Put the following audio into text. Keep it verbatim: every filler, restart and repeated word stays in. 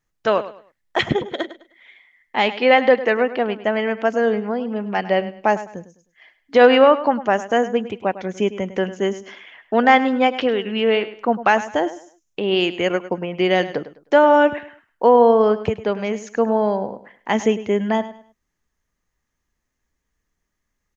Todo. Hay que ir al doctor porque a mí también me pasa lo mismo y me mandan pastas. Yo vivo con pastas veinticuatro siete, entonces una niña que vive con pastas, eh, te recomiendo ir al doctor o que tomes como aceites nat.